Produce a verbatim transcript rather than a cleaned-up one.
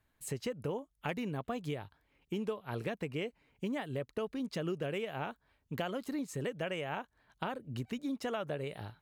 ᱥᱮᱪᱮᱫ ᱫᱚ ᱟᱹᱰᱤ ᱱᱟᱯᱟᱭ ᱜᱮᱭᱟ ᱾ ᱤᱧ ᱫᱚ ᱟᱞᱜᱟ ᱛᱮᱜᱮ ᱤᱧᱟᱹᱜ ᱞᱮᱯᱴᱚᱯ ᱤᱧ ᱪᱟᱹᱞᱩ ᱫᱟᱲᱮᱭᱟᱜᱼᱟ, ᱜᱟᱞᱚᱪ ᱨᱮᱧ ᱥᱮᱞᱮᱫ ᱫᱟᱲᱮᱭᱟᱜᱼᱟ ᱟᱨ ᱜᱤᱛᱤᱡ ᱤᱧ ᱪᱟᱞᱟᱣ ᱫᱟᱲᱮᱭᱟᱜᱼᱟ ᱾